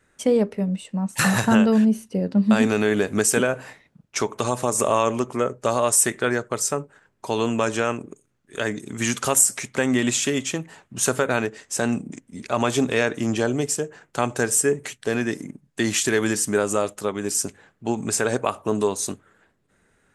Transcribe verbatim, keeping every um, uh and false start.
Şey yapıyormuşum aslında. Tam da onu istiyordum. Aynen öyle. Mesela çok daha fazla ağırlıkla daha az tekrar yaparsan kolun, bacağın, yani vücut kas kütlen gelişeceği için bu sefer hani sen amacın eğer incelmekse tam tersi kütleni de değiştirebilirsin, biraz da arttırabilirsin. Bu mesela hep aklında olsun.